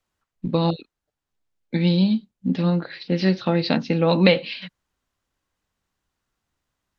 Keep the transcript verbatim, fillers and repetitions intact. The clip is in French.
Bon, oui, donc les heures de travail sont assez longues, mais